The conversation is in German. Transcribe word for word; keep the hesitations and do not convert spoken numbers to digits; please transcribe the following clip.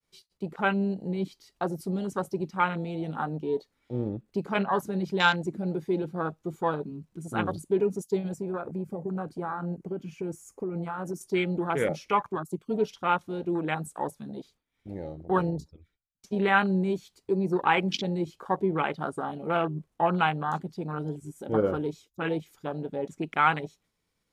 die können nicht, also zumindest was digitale Medien angeht, mhm. die können auswendig lernen, sie können Befehle ver- befolgen. Das ist mhm. einfach, das Bildungssystem ist wie, wie vor hundert Jahren britisches Kolonialsystem. Du hast ja. einen Stock, du hast die Prügelstrafe, du lernst auswendig. Ja, und die lernen nicht irgendwie so eigenständig Copywriter sein oder Online-Marketing oder so. Das ist einfach ja. völlig, völlig fremde Welt. Das geht gar nicht.